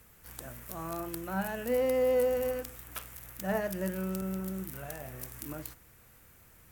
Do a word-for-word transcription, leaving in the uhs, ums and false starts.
Stuck on my lips, that little black mustache.